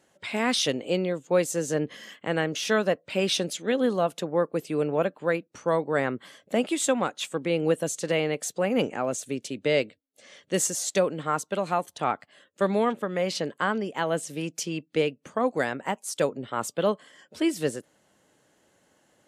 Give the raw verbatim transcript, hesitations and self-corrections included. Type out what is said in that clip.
passion in your voices, and and I'm sure that patients really love to work with you, and what a great program. Thank you so much for being with us today and explaining L S V T Big. This is Stoughton Hospital Health Talk. For more information on the L S V T Big program at Stoughton Hospital, please visit